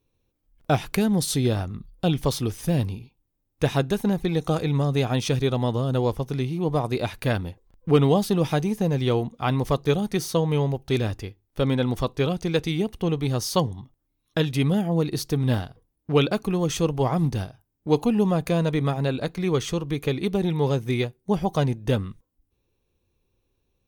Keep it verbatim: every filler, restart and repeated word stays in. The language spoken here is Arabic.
أحكام الصيام. الفصل الثاني. تحدثنا في اللقاء الماضي عن شهر رمضان وفضله وبعض أحكامه، ونواصل حديثنا اليوم عن مفطرات الصوم ومبطلاته. فمن المفطرات التي يبطل بها الصوم الجماع والاستمناء والأكل والشرب عمدا، وكل ما كان بمعنى الأكل والشرب كالإبر المغذية وحقن الدم.